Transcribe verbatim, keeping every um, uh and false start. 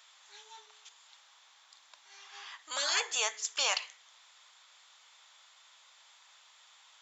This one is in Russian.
молодец сбер